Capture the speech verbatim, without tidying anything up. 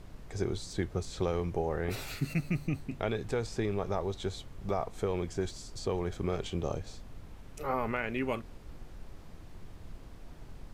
because it was super slow and boring. And it does seem like that was just that film exists solely for merchandise. Oh man, you want